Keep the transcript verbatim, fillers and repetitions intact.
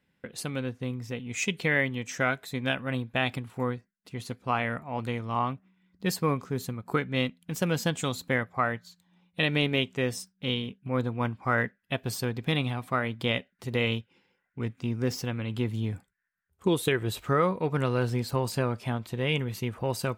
some of the things that you should carry in your truck so you're not running back and forth to your supplier all day long. This will include some equipment and some essential spare parts, and it may make this a more than one part episode depending on how far I get today with the list that I'm going to give you. Pool Service Pro. Open a Leslie's wholesale account today and receive wholesale